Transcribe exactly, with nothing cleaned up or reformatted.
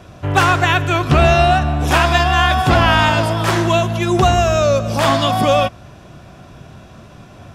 Park at the club, hopping like flies. Who woke you up on the floor?